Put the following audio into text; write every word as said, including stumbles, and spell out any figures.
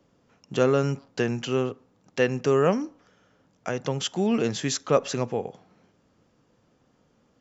Jalan Tenteram Ai Tong School and Swiss Club Singapore